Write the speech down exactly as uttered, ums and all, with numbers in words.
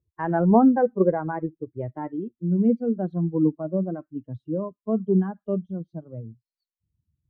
En el món del programari propietari, només el desenvolupador de l'aplicació pot donar tots els serveis.